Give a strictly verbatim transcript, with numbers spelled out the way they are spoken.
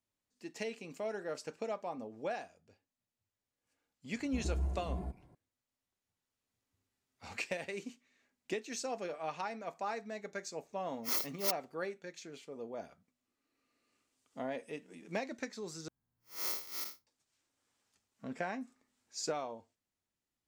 to taking photographs to put up on the web, you can use a phone. Okay? Get yourself a, a high, a five megapixel phone, and you'll have great pictures for the web. All right? It, megapixels is... Okay? So...